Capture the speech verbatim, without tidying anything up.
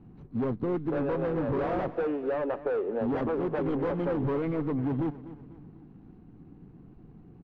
Γι' αυτό την επόμενη φορά, γι' αυτό την επόμενη φορά να τον ψηφίσετε.